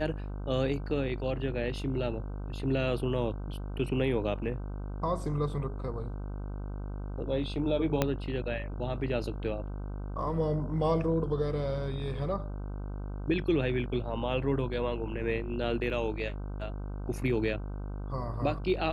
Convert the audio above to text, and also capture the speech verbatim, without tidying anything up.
यार अ, एक एक और जगह है शिमला में। शिमला सुना हो तो सुना ही होगा आपने। हाँ, शिमला सुन रखा है भाई। तो भाई शिमला भी बहुत अच्छी जगह है, वहां भी जा सकते हो आप। हाँ, वहाँ माल रोड वगैरह है, ये है ना। बिल्कुल भाई बिल्कुल, हाँ माल रोड हो गया वहाँ घूमने में, नालदेहरा हो गया, कुफरी हो गया। हाँ हाँ। बाकी